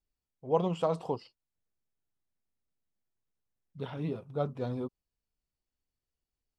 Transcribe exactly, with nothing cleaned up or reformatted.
وبرضه مش عايز تخش. دي حقيقة بجد يعني.